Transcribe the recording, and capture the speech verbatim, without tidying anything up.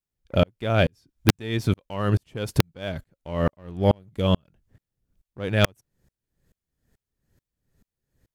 Uh, guys, the days of arms, chest, and back are, are long gone. Right now, it's